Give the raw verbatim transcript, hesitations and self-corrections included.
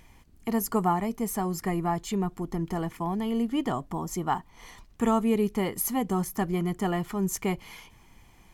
Razgovarajte sa uzgajivačima putem telefona ili video poziva. Provjerite sve dostavljene telefonske